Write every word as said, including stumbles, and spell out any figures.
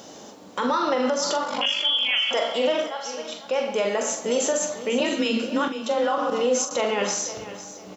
Among member stock the event clubs which get their leases renewed may not enjoy long lease tenures.